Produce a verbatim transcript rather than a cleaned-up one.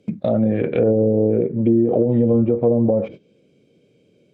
Hani e, bir on yıl önce falan baş